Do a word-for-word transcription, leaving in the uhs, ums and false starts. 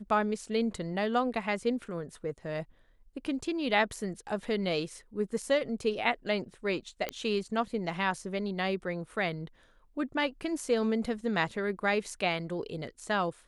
by Miss Linton no longer has influence with her, the continued absence of her niece, with the certainty at length reached that she is not in the house of any neighbouring friend, would make concealment of the matter a grave scandal in itself.